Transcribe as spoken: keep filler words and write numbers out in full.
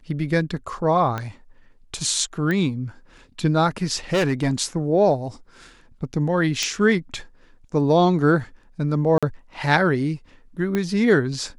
He began to cry, to scream, to knock his head against the wall. But the more he shrieked, the longer and the more hairy grew his ears.